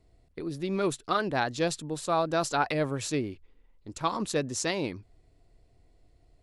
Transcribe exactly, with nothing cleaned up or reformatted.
It was the most undigestible sawdust I ever see, and Tom said the same.